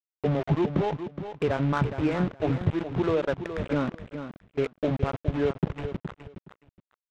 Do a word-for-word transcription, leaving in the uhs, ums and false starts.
como grupo eran más bien un círculo de repetición que un partido.